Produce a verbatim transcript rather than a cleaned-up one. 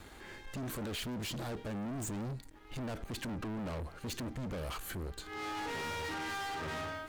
die ihn von der Schwäbischen Alb bei Miesing hinab Richtung Donau, Richtung Biberach führt.